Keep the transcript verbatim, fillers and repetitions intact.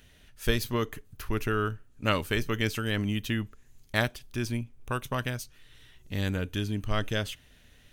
Facebook, Twitter, no, Facebook, Instagram, and YouTube at Disney Parks Podcast and uh, Disney Podcast.